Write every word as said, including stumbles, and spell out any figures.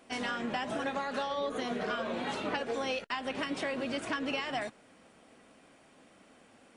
And um, that's one of our goals, and um, hopefully as a country we just come together.